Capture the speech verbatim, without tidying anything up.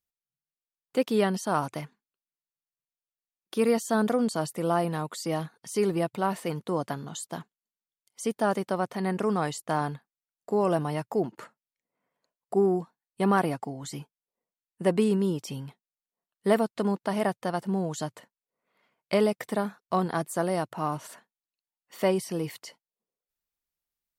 Tekijän saate. Kirjassa on runsaasti lainauksia Sylvia Plathin tuotannosta. Sitaatit ovat hänen runoistaan Kuolema ja kump, Kuu ja marjakuusi, The Bee Meeting, Levottomuutta herättävät muusat, Elektra on Azalea Path, Facelift,